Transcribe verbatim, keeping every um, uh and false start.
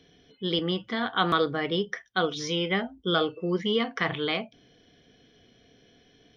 Limita amb Alberic, Alzira, l'Alcúdia, Carlet.